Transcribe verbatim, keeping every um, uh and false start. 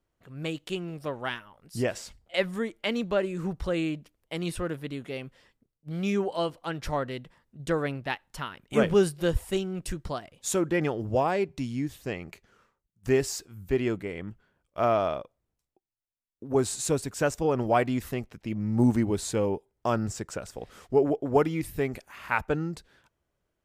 making the rounds. Yes. Every anybody who played any sort of video game knew of Uncharted during that time. It right. was the thing to play. So, Daniel, why do you think this video game uh, was so successful, and why do you think that the movie was so unsuccessful? What, what, what do you think happened